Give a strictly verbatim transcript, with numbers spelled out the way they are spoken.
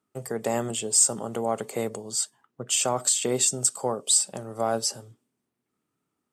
Anchor damages some underwater cables, which shocks Jason's corpse and revives him.